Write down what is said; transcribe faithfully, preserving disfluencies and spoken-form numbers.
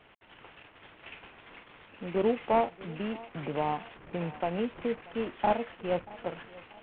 группа би два симфонический оркестр